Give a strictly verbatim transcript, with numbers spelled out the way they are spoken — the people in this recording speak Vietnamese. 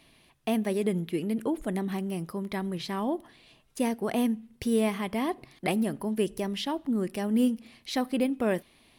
Em và gia đình chuyển đến Úc vào năm hai không một sáu. Cha của em, Pierre Haddad, đã nhận công việc chăm sóc người cao niên sau khi đến Perth.